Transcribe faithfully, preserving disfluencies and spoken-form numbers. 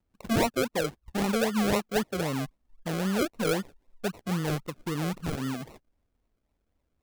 Commercial hosts handle it more with them, and in your case, it's the most of human kindness.